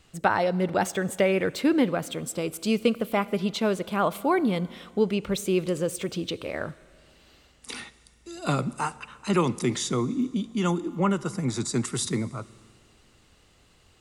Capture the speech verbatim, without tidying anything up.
by a Midwestern state or two Midwestern states, do you think the fact that he chose a Californian will be perceived as a strategic error? Um, I, I don't think so. You, you know, one of the things that's interesting about